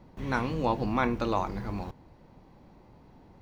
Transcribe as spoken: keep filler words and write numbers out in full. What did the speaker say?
หนังหัวผมมันตลอดนะครับหมอ